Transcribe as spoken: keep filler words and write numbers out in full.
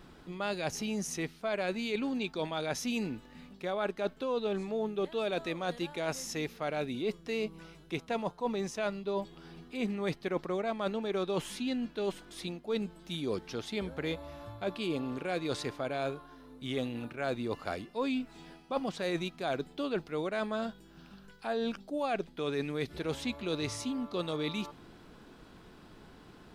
Magazine Sefaradí, el único magazine que abarca todo el mundo, toda la temática sefaradí. Este que estamos comenzando es nuestro programa número doscientos cincuenta y ocho, siempre aquí en Radio Sefarad y en Radio High. Hoy vamos a dedicar todo el programa al cuarto de nuestro ciclo de cinco novelistas